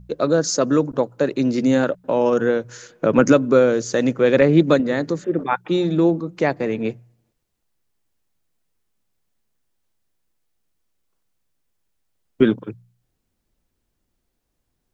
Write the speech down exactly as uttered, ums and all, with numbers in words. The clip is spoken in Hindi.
अगर सब लोग डॉक्टर इंजीनियर और अ, मतलब अ, सैनिक वगैरह ही बन जाएं तो फिर बाकी लोग क्या करेंगे? बिल्कुल।